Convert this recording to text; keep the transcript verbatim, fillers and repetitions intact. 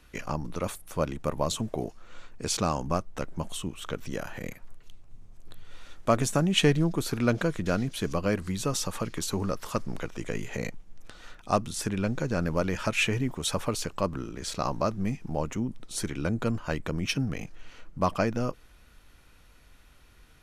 आमदरफ्त वाली परवाज़ों को इस्लामाबाद तक मखसूस कर दिया है। पाकिस्तानी शहरियों को श्रीलंका की जानिब से बग़ैर वीज़ा सफ़र की सहूलत ख़त्म कर दी गई है। अब श्रीलंका जाने वाले हर शहरी को सफ़र से कबल इस्लामाबाद में मौजूद श्रीलंकन हाई कमीशन में बाकायदा